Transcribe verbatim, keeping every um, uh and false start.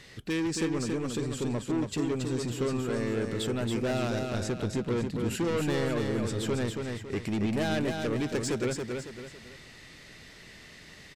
Ustedes dicen, bueno, yo no sé si son mapuches, yo no sé si son eh, personas ligadas a ciertos tipos de instituciones, organizaciones eh, criminales, terroristas, etcétera.